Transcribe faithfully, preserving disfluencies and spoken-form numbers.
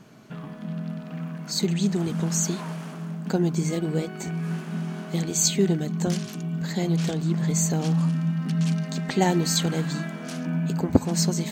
celui dont les pensées, comme des alouettes, vers les cieux le matin, prennent un libre essor, qui plane sur la vie et comprend sans effort